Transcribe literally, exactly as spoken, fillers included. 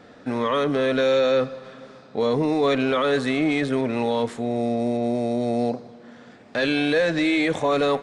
عملا وهو العزيز الغفور الذي خلق